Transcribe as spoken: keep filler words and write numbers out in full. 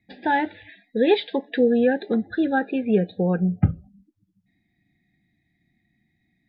Zeit restrukturiert und privatisiert worden.